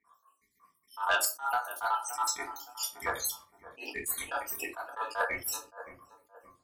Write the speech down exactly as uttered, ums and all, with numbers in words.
Als